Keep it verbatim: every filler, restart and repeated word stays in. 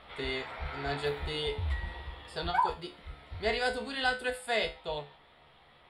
Te, mannaggia te. Sono di... Mi è arrivato pure l'altro effetto.